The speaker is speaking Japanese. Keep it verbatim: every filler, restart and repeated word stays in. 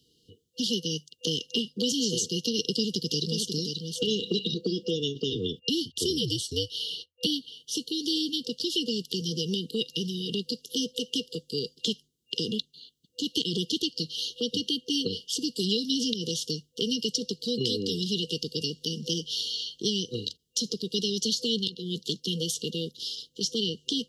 カフェがあって、あ、大丈夫ですか？行かれ、行かれたことありますか？あ、なんか他だったらなんか今。あ、そうなんですね。で、そこでなんかカフェがあったので、まあ、ご、あの、ロケット計画、け、え、ロケット、ロケット、ロケットってすごく有名じゃないですか。で、なんかちょっと高級感あふれたところだったんで、いや、ちょっとここでお茶したいなと思って行ったんですけど、そしたら、ケイ